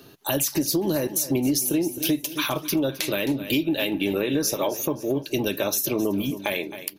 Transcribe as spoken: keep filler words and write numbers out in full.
Als Gesundheitsministerin tritt Hartinger-Klein gegen ein generelles Rauchverbot in der Gastronomie ein.